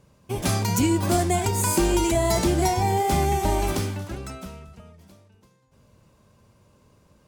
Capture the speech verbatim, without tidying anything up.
Du bonnet s'il y a du lait.